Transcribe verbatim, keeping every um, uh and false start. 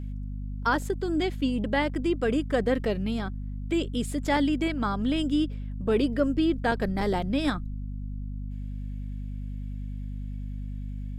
अस तुं'दे फीडबैक दी बड़ी कदर करने आं ते इस चाल्ली दे मामलें गी बड़ी गंभीरता कन्नै लैन्ने आं।